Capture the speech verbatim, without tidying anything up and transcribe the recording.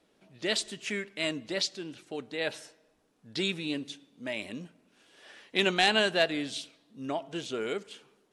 destitute and destined for death, deviant man, in a manner that is not deserved,